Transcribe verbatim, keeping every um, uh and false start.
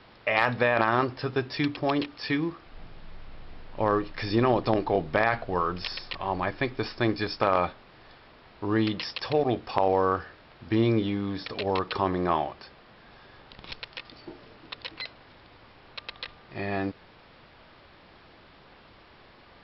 add that on to the two point two, or because you know it don't go backwards. Um, I think this thing just uh, reads total power being used or coming out. And